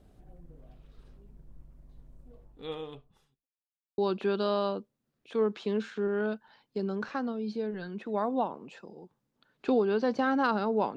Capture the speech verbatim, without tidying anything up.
嗯。我觉得就是平时也能看到一些人去玩网球，就我觉得在加拿大好像网